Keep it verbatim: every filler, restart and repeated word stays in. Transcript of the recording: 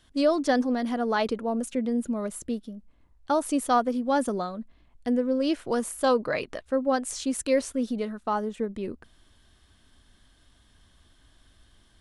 The old gentleman had alighted while Mister Dinsmore was speaking. Elsie saw that he was alone, and the relief was so great that for once she scarcely heeded her father's rebuke.